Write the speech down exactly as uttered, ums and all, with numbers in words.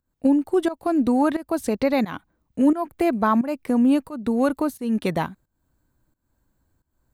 ᱩᱱᱠᱩ ᱡᱚᱠᱷᱚᱱ ᱫᱩᱣᱟᱹᱨ ᱨᱮᱠᱚ ᱥᱮᱴᱮᱨ ᱮᱱᱟ, ᱩᱱ ᱚᱠᱛᱮ ᱵᱟᱸᱵᱽᱲᱮ ᱠᱟᱹᱢᱤᱭᱟᱹ ᱠᱚ ᱫᱩᱣᱟᱹᱨ ᱠᱚ ᱥᱤᱧ ᱠᱮᱫᱟ ᱾